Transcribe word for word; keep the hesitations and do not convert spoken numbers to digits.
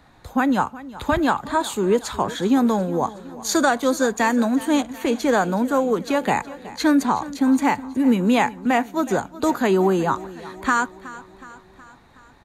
鸵鸟，鸵鸟它属于草食性动物，吃的就是咱农村废弃的农作物秸秆、青草、青菜、玉米面、麦麸子都可以喂养。它